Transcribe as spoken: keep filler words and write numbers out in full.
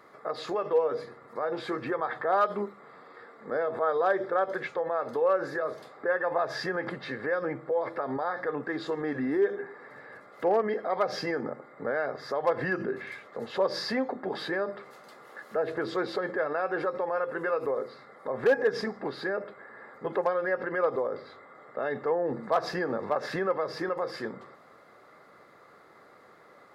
a sua dose. Vai no seu dia marcado, né, vai lá e trata de tomar a dose, pega a vacina que tiver, não importa a marca, não tem sommelier, tome a vacina, né, salva vidas. Então só cinco por cento das pessoas que são internadas já tomaram a primeira dose. noventa e cinco por cento não tomaram nem a primeira dose. Tá? Então, vacina, vacina, vacina, vacina.